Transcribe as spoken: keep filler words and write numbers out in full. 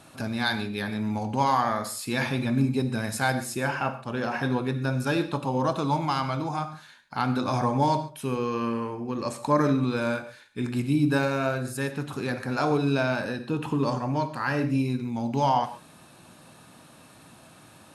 يعني يعني الموضوع السياحي جميل جدا، هيساعد السياحة بطريقة حلوة جدا، زي التطورات اللي هم عملوها عند الأهرامات، آه، والأفكار ال- الجديدة. ازاي تدخل، يعني كان الأول آه، تدخل الأهرامات عادي، الموضوع